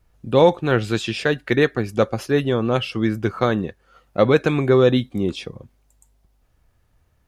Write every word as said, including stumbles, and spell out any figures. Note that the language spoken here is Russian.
Долг наш защищать крепость до последнего нашего издыхания, об этом и говорить нечего.